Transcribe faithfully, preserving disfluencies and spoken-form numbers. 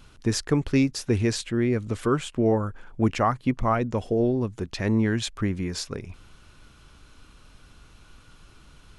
This completes the history of the First War, which occupied the whole of the ten years previously.